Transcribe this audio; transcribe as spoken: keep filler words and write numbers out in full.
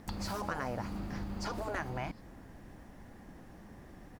ชอบอะไรล่ะชอบดูหนังไหม